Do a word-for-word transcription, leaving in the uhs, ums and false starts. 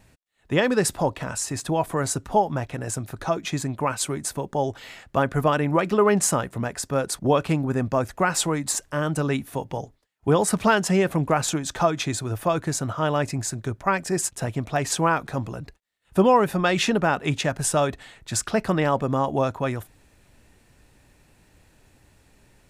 The aim of this podcast is to offer a support mechanism for coaches in grassroots football by providing regular insight from experts working within both grassroots and elite football. We also plan to hear from grassroots coaches with a focus on highlighting some good practice taking place throughout Cumberland. For more information about each episode, just click on the album artwork where you'll